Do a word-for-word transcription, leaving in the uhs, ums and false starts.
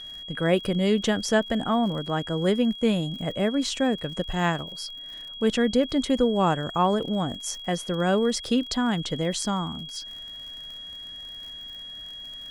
The great canoe jumps up and onward like a living thing at every stroke of the paddles, which are dipped into the water all at once as the rowers keep time to their songs.